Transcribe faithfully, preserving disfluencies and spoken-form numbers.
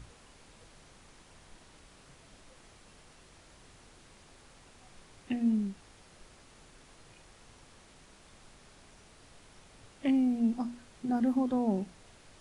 うん。ええ、あ、なるほど。